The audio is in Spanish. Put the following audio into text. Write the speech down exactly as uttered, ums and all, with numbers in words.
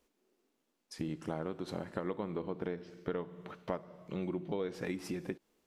Sí, claro, tú sabes que hablo con dos o tres, pero pues para un grupo de seis, siete.